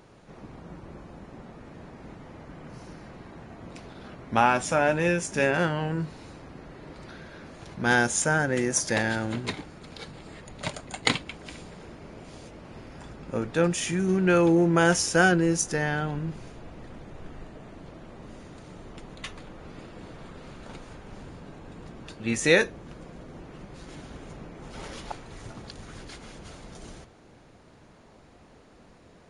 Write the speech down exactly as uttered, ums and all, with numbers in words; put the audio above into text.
My sun is down. My sun is down. Oh, don't you know my sun is down? Do you see it?